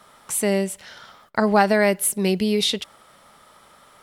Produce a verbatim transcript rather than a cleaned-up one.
or whether it's maybe you should